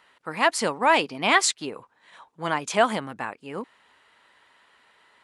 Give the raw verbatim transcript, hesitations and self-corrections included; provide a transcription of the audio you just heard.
Perhaps he'll write and ask you when I tell him about you.